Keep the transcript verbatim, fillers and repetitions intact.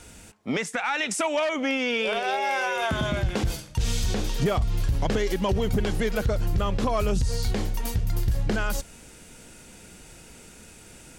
Mister Alex Awobi! Yeah. yeah, I baited my whip in the vid like a... Now I'm Carlos. Now